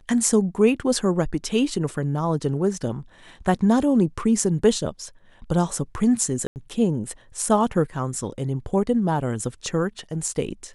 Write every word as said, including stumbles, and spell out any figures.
And so great was her reputation for knowledge and wisdom that not only priests and bishops, but also princes and kings sought her counsel in important matters of church and state.